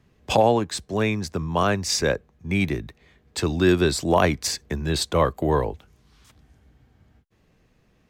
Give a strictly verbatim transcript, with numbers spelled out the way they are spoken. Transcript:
Paul explains the mindset needed to live as lights in this dark world.